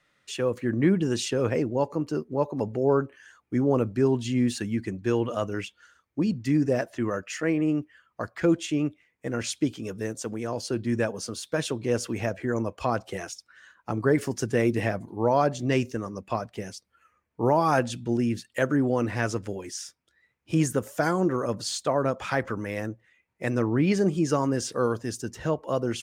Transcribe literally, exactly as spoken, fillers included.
show. If you're new to the show, hey, welcome to welcome aboard. We want to build you so you can build others. We do that through our training, our coaching, and our speaking events. And we also do that with some special guests we have here on the podcast. I'm grateful today to have Raj Nathan on the podcast. Raj believes everyone has a voice. He's the founder of Startup Hyperman. And the reason he's on this earth is to help others